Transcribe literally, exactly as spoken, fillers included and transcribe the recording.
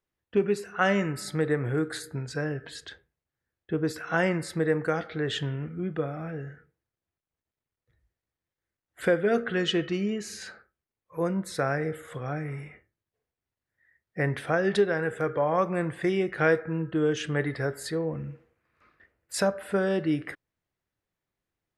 Du bist eins mit dem höchsten Selbst. Du bist eins mit dem Göttlichen überall. Verwirkliche dies und sei frei. Entfalte deine verborgenen Fähigkeiten durch Meditation. Zapfe die